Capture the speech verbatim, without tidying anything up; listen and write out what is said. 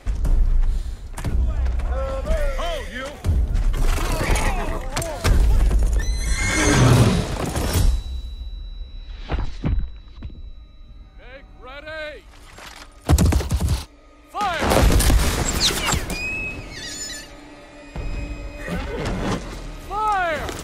Oh, you! Make ready! Fire! Fire!